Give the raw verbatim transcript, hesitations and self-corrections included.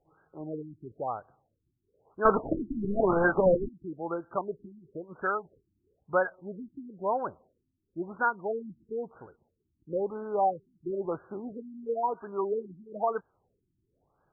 And it answers God. Now, the thing to know is all these people that come to church, sit in church, but you're just not growing. You're just not growing spiritually. Maybe uh, there's a season in your life and you're really hard.